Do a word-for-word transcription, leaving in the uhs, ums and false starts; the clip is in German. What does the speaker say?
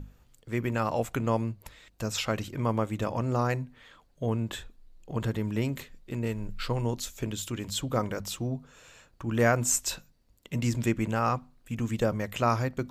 Webinar aufgenommen. Das schalte ich immer mal wieder online und unter dem Link in den Shownotes findest du den Zugang dazu. Du lernst in diesem Webinar, wie du wieder mehr Klarheit bekommst,